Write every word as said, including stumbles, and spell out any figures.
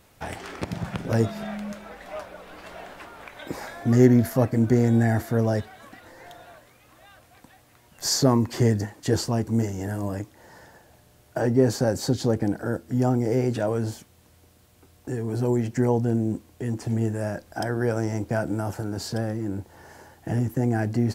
Like, maybe fucking being there for like some kid just like me, you know, like, I guess at such like an er young age, I was, it was always drilled in into me that I really ain't got nothing to say, and anything I do